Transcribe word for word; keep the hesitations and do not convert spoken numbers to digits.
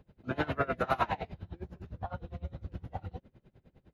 Never die.